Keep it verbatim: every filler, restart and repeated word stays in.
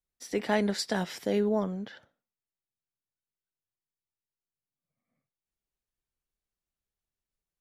It's the kind of stuff they want.